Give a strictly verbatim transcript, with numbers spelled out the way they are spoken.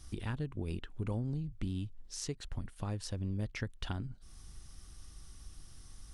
the added weight would only be six point five seven metric tons.